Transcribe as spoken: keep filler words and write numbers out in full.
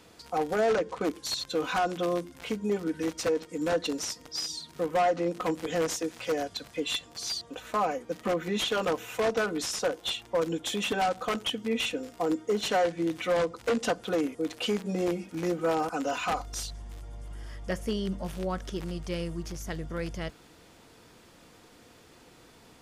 are well equipped to handle kidney-related emergencies, providing comprehensive care to patients. And five, the provision of further research or nutritional contribution on H I V drug interplay with kidney, liver, and the heart. The theme of World Kidney Day, which is celebrated